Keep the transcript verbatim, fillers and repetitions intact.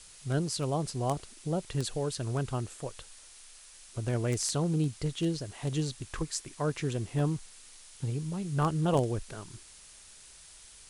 Then Sir Launcelot left his horse and went on foot. But there lay so many ditches and hedges betwixt the archers and him, that he might not meddle with them.